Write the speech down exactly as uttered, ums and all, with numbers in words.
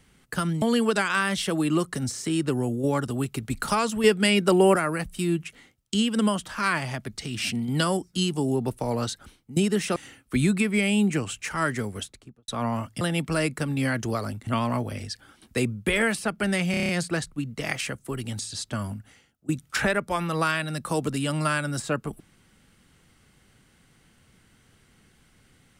Come, only with our eyes shall we look and see the reward of the wicked. Because we have made the Lord our refuge, even the Most High habitation, no evil will befall us, neither shall... For you give your angels charge over us to keep us on our... any plague come near our dwelling in all our ways. They bear us up in their hands, lest we dash our foot against a stone. We tread upon the lion and the cobra, the young lion and the serpent.